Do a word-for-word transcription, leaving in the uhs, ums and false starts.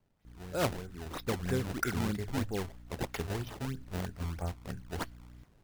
Oh, stop dirty ignorant people.